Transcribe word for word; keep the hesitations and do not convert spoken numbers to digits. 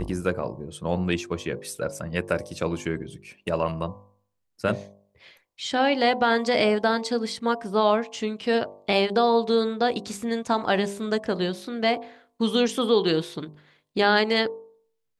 sekizde kal diyorsun. Onda işbaşı yap istersen. Yeter ki çalışıyor gözük. Yalandan. Sen? Şöyle bence evden çalışmak zor çünkü evde olduğunda ikisinin tam arasında kalıyorsun ve huzursuz oluyorsun. Yani